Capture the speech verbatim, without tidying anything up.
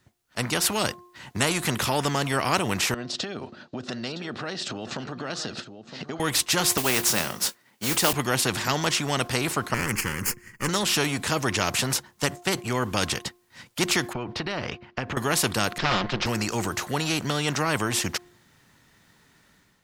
And guess what? Now you can call them on your auto insurance too with the Name Your Price tool from Progressive. It works just the way it sounds. You tell Progressive how much you want to pay for car insurance, and they'll show you coverage options that fit your budget. Get your quote today at Progressive dot com to join the over twenty-eight million drivers who...